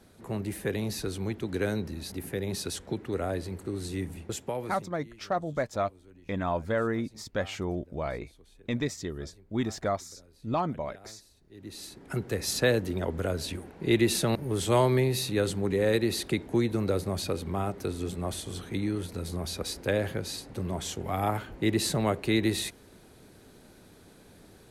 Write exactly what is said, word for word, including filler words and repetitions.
com diferenças muito grandes, diferenças culturais, inclusive. How to make travel better in our very special way. In this series, we discuss Lime bikes. Eles antecedem ao Brasil. Eles são os homens e as mulheres que cuidam das nossas matas, dos nossos rios, das nossas terras, do nosso ar. Eles são aqueles